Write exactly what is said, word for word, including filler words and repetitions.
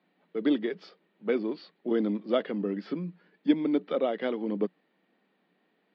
በቢል ጌትስ ቤዞስ ወይንም ዛከንበርግ ስም የምንጠራ ካልሆነበት